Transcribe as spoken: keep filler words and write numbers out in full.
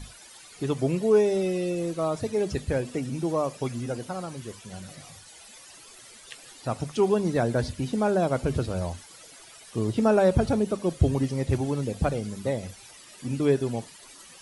그래서 몽고회가 세계를 제패할 때 인도가 거의 유일하게 살아남은 지역 중에 하나예요. 자, 북쪽은 이제 알다시피 히말라야가 펼쳐져요. 그 히말라야 팔천 미터급 봉우리 중에 대부분은 네팔에 있는데 인도에도 뭐